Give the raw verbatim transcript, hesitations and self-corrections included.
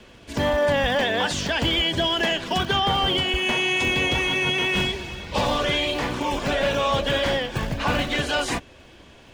از شهیدان خدایی بار این کوه اراده هرگز از